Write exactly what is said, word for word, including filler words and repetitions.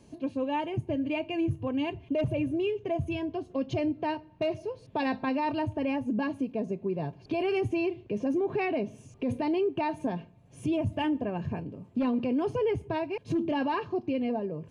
nuestros hogares tendría que disponer de seis mil trescientos ochenta pesos para pagar las tareas básicas de cuidados. Quiere decir que esas mujeres que están en casa sí están trabajando y aunque no se les pague, su trabajo tiene valor.